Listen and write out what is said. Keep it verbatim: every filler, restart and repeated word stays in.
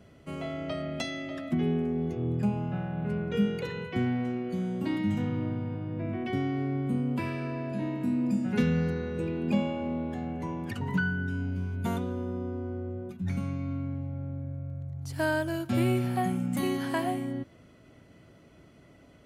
加勒比海听海